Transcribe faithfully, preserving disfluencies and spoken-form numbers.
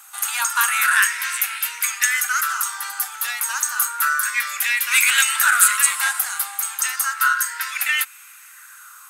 Iya parera. Budaya tata, budaya tata. Pakai budaya tata. Ini gelem karo saja. Budaya tata, budaya tata. Budaya